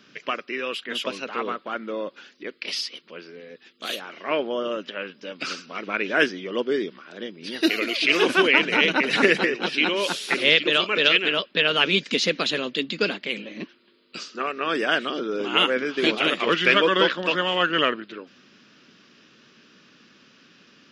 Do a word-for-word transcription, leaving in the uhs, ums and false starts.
partidos que soltaba cuando, yo qué sé, pues eh, vaya robo, barbaridades, y yo lo veo y digo, madre mía, pero el Shiro no fue él, ¿eh? El Shiro, el eh pero, pero, pero, pero David, que sepas, el auténtico era aquel, ¿eh? No, no, ya, ¿no? Ah, yo a veces digo, a ver si os acordáis cómo se llamaba aquel árbitro.